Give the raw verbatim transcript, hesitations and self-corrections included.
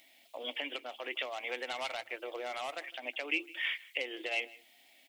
un centro, mejor dicho, a nivel de Navarra, que es del gobierno de Navarra, que está en Echauri, el de